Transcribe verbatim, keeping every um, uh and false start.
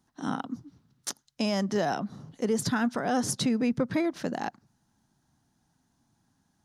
Um, and uh, it is time for us to be prepared for that.